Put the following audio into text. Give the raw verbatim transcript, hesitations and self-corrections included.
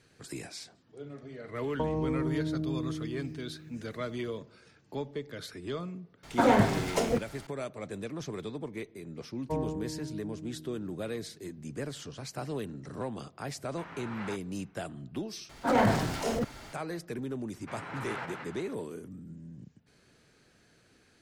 Buenos días. Buenos días, Raúl, y buenos días a todos los oyentes de Radio COPE Castellón. Gracias por, por atendernos, sobre todo porque en los últimos meses le hemos visto en lugares eh, diversos. Ha estado en Roma, ha estado en Benitandús. Tal es término municipal de, de, de Veo.